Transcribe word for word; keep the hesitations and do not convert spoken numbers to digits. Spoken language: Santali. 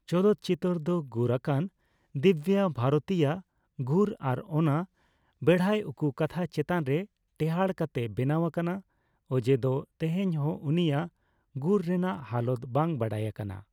ᱪᱚᱞᱚᱛ ᱪᱤᱛᱟᱹᱨ ᱫᱚ ᱜᱩᱨ ᱟᱠᱟᱱ ᱫᱤᱵᱽᱵᱟ ᱵᱷᱟᱨᱚᱛᱤᱭᱟᱜ ᱜᱩᱨ ᱟᱨ ᱚᱱᱟ ᱵᱮᱲᱦᱟᱭ ᱩᱠᱩ ᱠᱟᱛᱷᱟ ᱪᱮᱛᱟᱱ ᱨᱮ ᱴᱮᱸᱦᱟᱰ ᱠᱟᱛᱮ ᱵᱮᱱᱟᱣ ᱟᱠᱟᱱᱟ, ᱚᱡᱮ ᱫᱚ ᱛᱮᱦᱮᱧ ᱦᱚᱸ ᱩᱱᱤᱭᱟᱜ ᱜᱩᱨ ᱨᱮᱱᱟᱜ ᱦᱟᱞᱚᱛ ᱵᱟᱝ ᱵᱟᱰᱟᱭ ᱟᱠᱟᱱᱟ ᱾